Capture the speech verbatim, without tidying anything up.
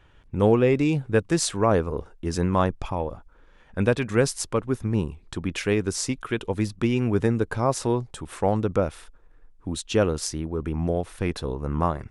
Know, lady, that this rival is in my power, and that it rests but with me to betray the secret of his being within the castle to Front de Bœuf, whose jealousy will be more fatal than mine.